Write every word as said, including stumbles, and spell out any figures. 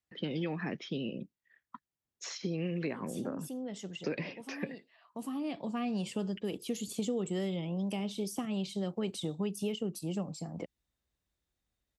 天用还挺清凉的，清新的，是不是？对，我发现，我发现，我发现你说的对，就是其实我觉得人应该是下意识的会只会接受几种香调。